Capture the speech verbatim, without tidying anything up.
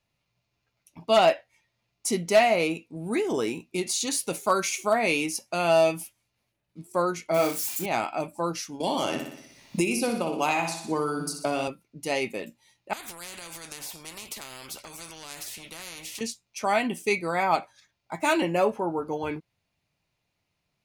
But today, really, it's just the first phrase of verse of yeah of verse one. These are the last words of David. I've read over this many times over the last few days, just trying to figure out. I kind of know where we're going.